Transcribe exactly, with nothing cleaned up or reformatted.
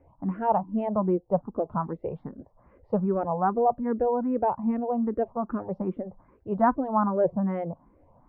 and how to handle these difficult conversations. So if you want to level up your ability about handling the difficult conversations, you definitely want to listen in.